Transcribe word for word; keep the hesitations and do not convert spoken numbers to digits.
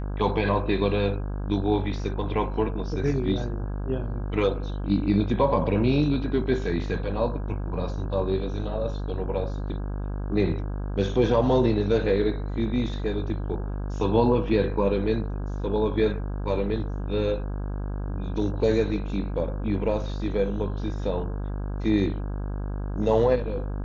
que é o penalti agora do Boa Vista contra o Porto, não sei se viste. Yeah. Pronto, e, e do tipo, opa, para mim, do tipo, eu pensei, isto é penalti porque o braço não está ali a fazer nada, acertou no braço, tipo, limpo. Mas depois há uma linha da regra que diz que é do tipo, se a bola vier claramente, se a bola vier claramente de, de um colega de equipa e o braço estiver numa posição que não era